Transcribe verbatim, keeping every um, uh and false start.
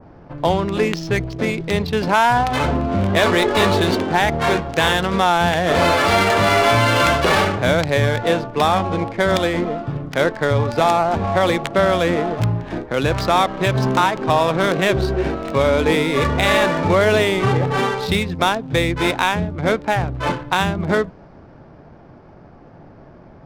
only sixty inches high. Every inch is packed with dynamite. Her hair is blonde and curly, her curls are hurly-burly. Her lips are pips, I call her hips whirly and whirly. She's my baby, I'm her pap, I'm her